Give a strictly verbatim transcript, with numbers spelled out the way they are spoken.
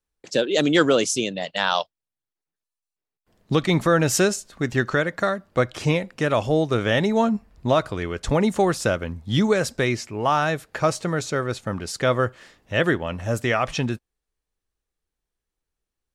So, I mean, you're really seeing that now. Looking for an assist with your credit card, but can't get a hold of anyone? Luckily, with twenty-four seven U S-based live customer service from Discover, everyone has the option to